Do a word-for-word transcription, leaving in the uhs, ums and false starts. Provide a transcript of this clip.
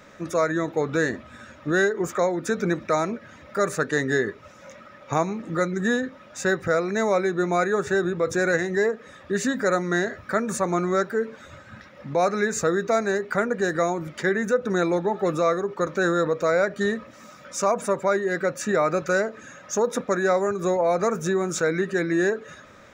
कर्मचारियों को दें, वे उसका उचित निपटान कर सकेंगे। हम गंदगी से फैलने वाली बीमारियों से भी बचे रहेंगे। इसी क्रम में खंड समन्वयक बादली सविता ने खंड के गांव खेड़ीजट में लोगों को जागरूक करते हुए बताया कि साफ सफाई एक अच्छी आदत है। स्वच्छ पर्यावरण जो आदर्श जीवन शैली के लिए